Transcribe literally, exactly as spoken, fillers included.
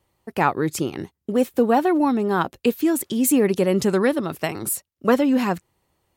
Workout routine. With the weather warming up, it feels easier to get into the rhythm of things. Whether you have